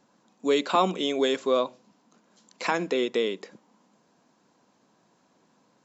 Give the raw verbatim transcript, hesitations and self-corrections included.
We come in with a candidate.